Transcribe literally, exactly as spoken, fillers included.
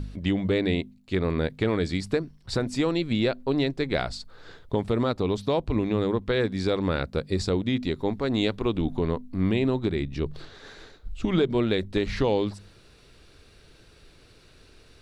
di un bene che non, che non esiste? Sanzioni via o niente gas. Confermato lo stop, l'Unione Europea è disarmata e sauditi e compagnia producono meno greggio. Sulle bollette, Scholz